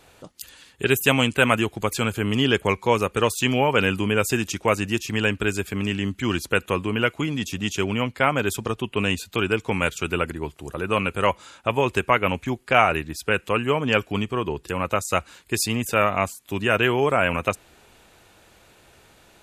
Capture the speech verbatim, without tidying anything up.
E restiamo in tema di occupazione femminile, qualcosa però si muove. Nel duemilasedici quasi diecimila imprese femminili in più rispetto al duemilaquindici, dice Unioncamere, soprattutto nei settori del commercio e dell'agricoltura. Le donne però a volte pagano più cari rispetto agli uomini alcuni prodotti. È una tassa che si inizia a studiare ora, è una tassa